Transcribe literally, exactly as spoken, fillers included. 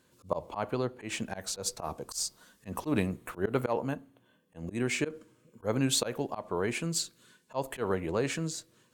about popular patient access topics, including career development and leadership, revenue cycle operations, healthcare regulations,